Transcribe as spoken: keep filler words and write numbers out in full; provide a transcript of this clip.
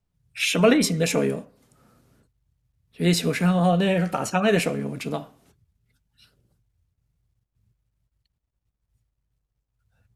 什么类型的手游？绝地求生哦，那是打枪类的手游，我知道。